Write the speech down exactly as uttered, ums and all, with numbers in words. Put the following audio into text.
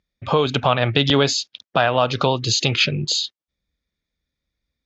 imposed upon ambiguous biological distinctions.